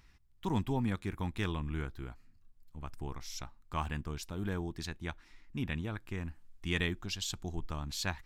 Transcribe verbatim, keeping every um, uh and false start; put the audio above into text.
Turun tuomiokirkon kellon lyötyä ovat vuorossa kahdentoista Yle Uutiset ja niiden jälkeen Tiede Ykkösessä puhutaan sähkö